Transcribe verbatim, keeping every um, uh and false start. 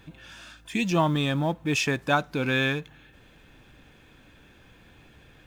توی جامعه ما به شدت داره